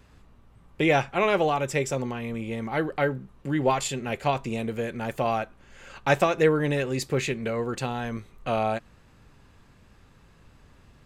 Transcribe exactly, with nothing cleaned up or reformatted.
But yeah, I don't have a lot of takes on the Miami game. I, I rewatched it and I caught the end of it, and I thought I thought they were going to at least push it into overtime. Uh,